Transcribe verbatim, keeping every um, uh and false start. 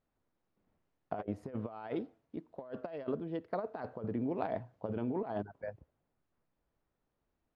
Aí você vai e corta ela do jeito que ela tá, quadrangular, quadrangular na peça.